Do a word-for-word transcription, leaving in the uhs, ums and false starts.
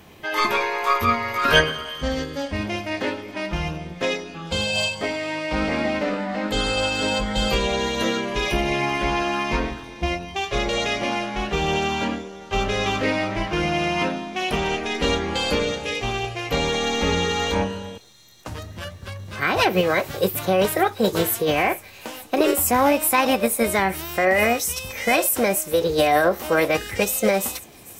Hi everyone, it's Carrie's Little Piggies here, and I'm so excited. This is our first Christmas video for the Christmas